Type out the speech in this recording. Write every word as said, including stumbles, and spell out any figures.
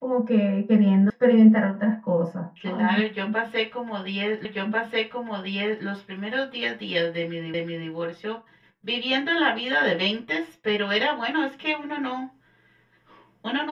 como que queriendo experimentar otras cosas. Claro, yo pasé como diez, yo pasé como diez, los primeros diez días de mi, de mi divorcio viviendo la vida de veintes, pero era bueno, es que uno no, uno